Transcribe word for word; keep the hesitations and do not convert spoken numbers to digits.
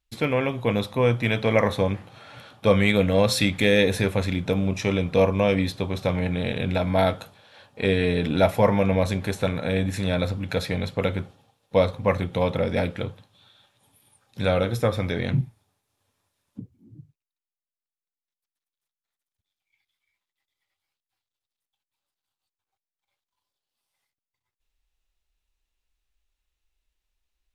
Esto no lo que conozco tiene toda la razón. Tu amigo, ¿no? Sí que se facilita mucho el entorno. He visto pues también eh, en la Mac eh, la forma nomás en que están eh, diseñadas las aplicaciones para que puedas compartir todo a través de iCloud. Y la verdad que está bastante bien.